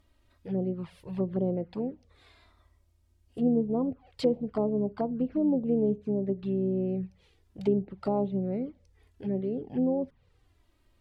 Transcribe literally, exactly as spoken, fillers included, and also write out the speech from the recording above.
нали, във времето. И не знам, честно казано, как бихме могли наистина да ги да им покажем, нали, но